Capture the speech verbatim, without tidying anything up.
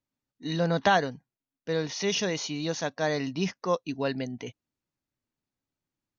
Lo notaron, pero el sello decidió sacar el disco igualmente.